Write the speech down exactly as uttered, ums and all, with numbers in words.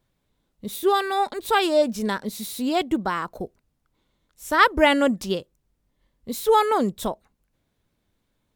Nsuo no ntɔeɛ gyina nsusuiɛ dubaako. Saa ɛberɛ no deɛ, nsuo no ntɔ.